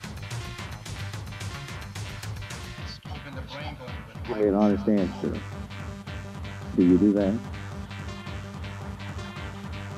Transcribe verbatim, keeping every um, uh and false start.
It's keeping the brain going. But I don't understand, sir. Do you do that?